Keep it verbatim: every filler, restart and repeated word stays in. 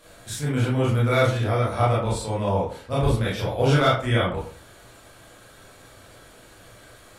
Myslíme, že môžeme dráždiť hada, hada bosou nohou, lebo sme čo, ožratí, alebo...